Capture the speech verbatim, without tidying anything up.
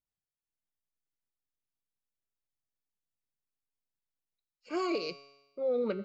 ใช่งงเหมือน